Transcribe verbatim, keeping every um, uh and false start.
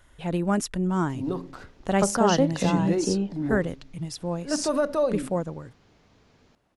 had he once been mine, that I saw it in his eyes, heard it in his voice, before the word.